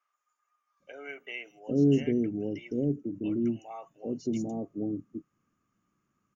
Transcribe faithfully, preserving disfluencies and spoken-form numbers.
Every day was Every there day to was believe there to or to believe mark or one's to destiny. mark one's